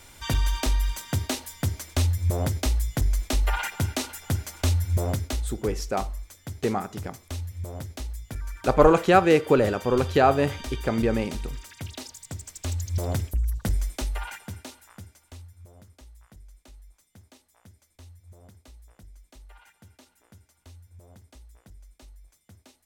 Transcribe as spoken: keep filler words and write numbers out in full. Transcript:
su questa tematica. La parola chiave qual è? La parola chiave è cambiamento.